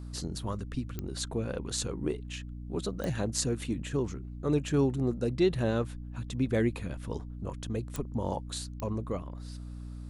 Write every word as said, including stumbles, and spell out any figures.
reasons why the people in the square were so rich was that they had so few children, and the children that they did have had to be very careful not to make footmarks on the grass.